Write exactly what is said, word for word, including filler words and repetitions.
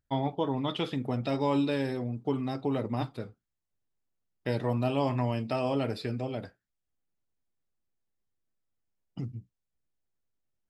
Vamos por un ochocientos cincuenta Gold de un, cool- una Cooler Master, que ronda los noventa dólares, cien dólares.